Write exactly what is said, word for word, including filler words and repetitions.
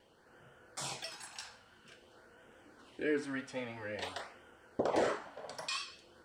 There's the retaining ring.